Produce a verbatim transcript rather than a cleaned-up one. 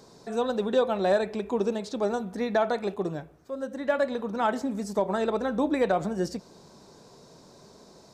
Example இந்த வீடியோக்கான லேயரை கிளிக் கொடுத்து நெக்ஸ்ட் பார்த்தீங்கன்னா த்ரீ டாட்டா கிளிக் கொடுங்க. ஸோ இந்த த்ரீ டாட்டா கிளிக் கொடுத்தா அடிஷனல் ஃபீச்சர்ஸ் ஓப்பன் ஆகும். இதில் பார்த்தீங்கன்னா டூப்ளிகேட் ஆப்ஷன் ஜஸ்ட்